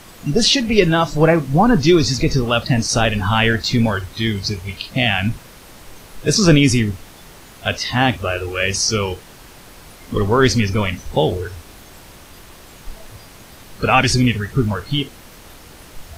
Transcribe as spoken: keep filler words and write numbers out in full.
This should be enough. What I want to do is just get to the left-hand side and hire two more dudes if we can. This was an easy attack, by the way, so what worries me is going forward. But obviously we need to recruit more people.